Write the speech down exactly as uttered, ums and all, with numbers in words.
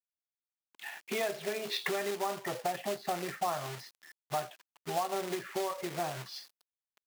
He has reached twenty-one professional semifinals, but won only four events.